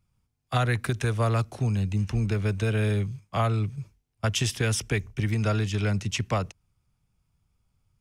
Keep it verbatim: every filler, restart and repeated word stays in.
are câteva lacune din punct de vedere al acestui aspect privind alegerile anticipate.